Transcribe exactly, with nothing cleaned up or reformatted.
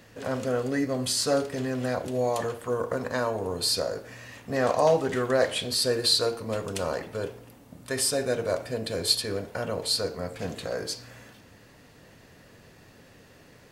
I'm going to leave them soaking in that water for an hour or so. Now, all the directions say to soak them overnight, but they say that about pintos too, and I don't soak my pintos.